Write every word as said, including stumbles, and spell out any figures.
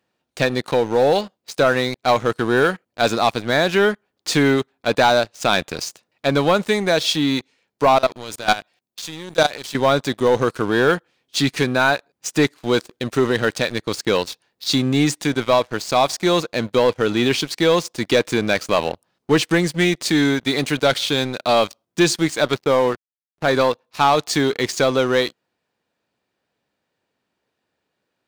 technical role, starting out her career as an office manager to a data scientist. And the one thing that she brought up was that she knew that if she wanted to grow her career, she could not stick with improving her technical skills. She needs to develop her soft skills and build her leadership skills to get to the next level. Which brings me to the introduction of this week's episode titled How to Accelerate.